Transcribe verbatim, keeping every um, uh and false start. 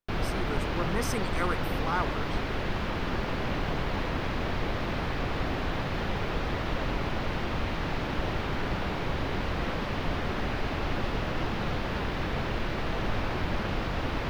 See, there's, we're missing Eric Flowers.